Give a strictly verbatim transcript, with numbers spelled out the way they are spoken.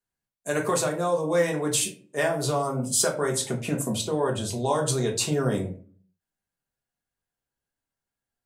And of course, I know the way in which Amazon separates compute from storage is largely a tiering